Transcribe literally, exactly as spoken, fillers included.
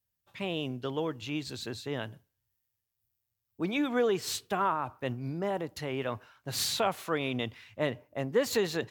pain the Lord Jesus is in, when you really stop and meditate on the suffering, and, and, and this is